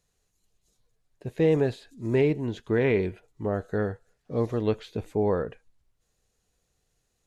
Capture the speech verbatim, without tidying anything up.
The famous "Maiden's Grave" marker overlooks the ford.